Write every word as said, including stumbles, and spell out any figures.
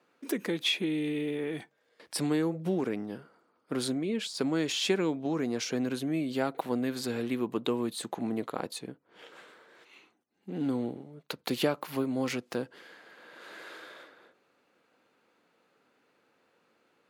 Таке чи... Це моє обурення. Розумієш? Це моє щире обурення, що я не розумію, як вони взагалі вибудовують цю комунікацію. Ну, тобто, як ви можете...